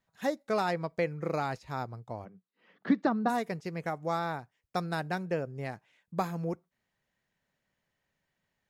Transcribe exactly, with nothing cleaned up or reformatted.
ให้กลายมาเป็นราชามังกรคือจำได้กันใช่ไหมครับว่าตำนานดั้งเดิมเนี่ยบาฮามุท